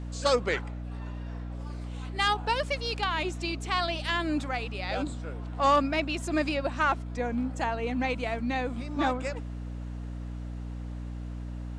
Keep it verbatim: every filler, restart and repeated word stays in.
So big. Now, both of you guys do telly and radio. That's true. Or maybe some of you have done telly and radio. No, no.